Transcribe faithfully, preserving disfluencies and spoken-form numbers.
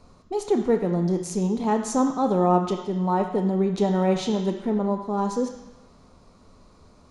Mister Briggerland, it seemed, had some other object in life than the regeneration of the criminal classes.